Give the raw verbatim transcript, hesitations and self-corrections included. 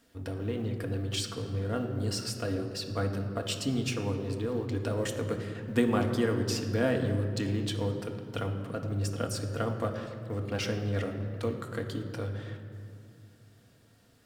Давление экономического на Иран не состоялось. Байден почти ничего не сделал для того, чтобы демаркировать себя и вот делить от Трамп, администрации Трампа в отношении Ирана. Только какие-то